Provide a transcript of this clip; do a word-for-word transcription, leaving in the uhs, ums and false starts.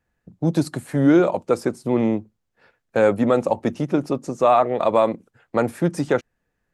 gutes Gefühl, ob das jetzt nun, äh, wie man es auch betitelt sozusagen, aber man fühlt sich ja